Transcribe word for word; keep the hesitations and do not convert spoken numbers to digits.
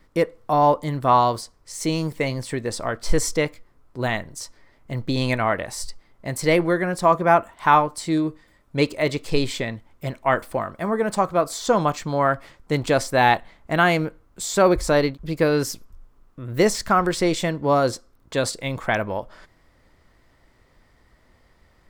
It all involves seeing things through this artistic lens and being an artist. And today we're going to talk about how to make education an art form. And we're going to talk about so much more than just that. And I am so excited because this conversation was just incredible.